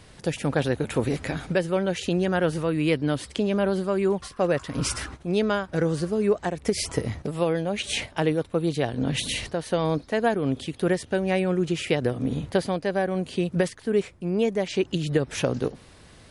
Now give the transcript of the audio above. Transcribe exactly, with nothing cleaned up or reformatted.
wartością każdego człowieka. Bez wolności nie ma rozwoju jednostki, nie ma rozwoju społeczeństw, nie ma rozwoju artysty. Wolność, ale i odpowiedzialność. To są te warunki, które spełniają ludzie świadomi. To są te warunki, bez których nie da się iść do przodu.